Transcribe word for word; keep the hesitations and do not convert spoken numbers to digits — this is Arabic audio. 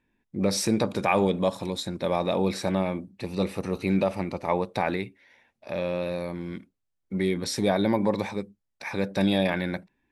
بس انت بتتعود بقى خلاص، انت بعد اول سنة بتفضل في الروتين ده، فانت اتعودت عليه. أم، بي بس بيعلمك برضو حاجات حاجات تانية، يعني انك